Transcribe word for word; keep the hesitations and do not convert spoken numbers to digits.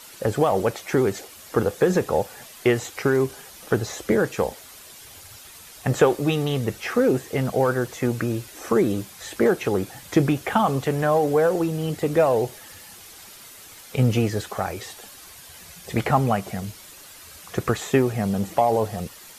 as well. What's true is for the physical is true for the spiritual. And so we need the truth in order to be free spiritually, to become, to know where we need to go in Jesus Christ, to become like Him, to pursue Him and follow Him.